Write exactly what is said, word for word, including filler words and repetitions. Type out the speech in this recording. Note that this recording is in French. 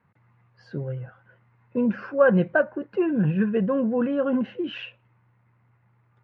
Sourire. Une fois n'est pas coutume, je vais donc vous lire une fiche.